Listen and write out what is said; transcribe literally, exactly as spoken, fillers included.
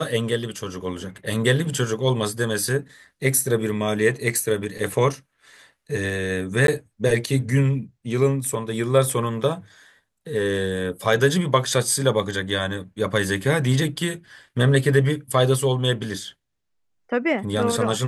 engelli bir çocuk olacak. Engelli bir çocuk olması demesi ekstra bir maliyet, ekstra bir efor e, ve belki gün yılın sonunda yıllar sonunda e, faydacı bir bakış açısıyla bakacak yani yapay zeka. Diyecek ki memlekete bir faydası olmayabilir. Tabii, Şimdi yanlış doğru.